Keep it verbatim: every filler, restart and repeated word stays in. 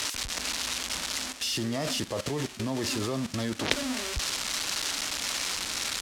Щенячий патруль новый сезон на ютуб.